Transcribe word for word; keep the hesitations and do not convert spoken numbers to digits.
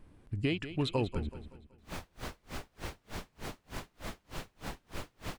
The gate was open.